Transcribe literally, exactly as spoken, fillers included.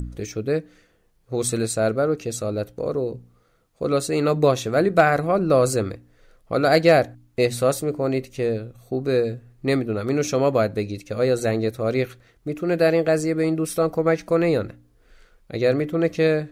شده حوصله سربر و کسالت بار و خلاصه اینا باشه، ولی به هر حال لازمه. حالا اگر احساس میکنید که خوبه، نمیدونم، اینو شما باید بگید که آیا زنگ تاریخ میتونه در این قضیه به این دوستان کمک کنه یا نه. اگر میتونه که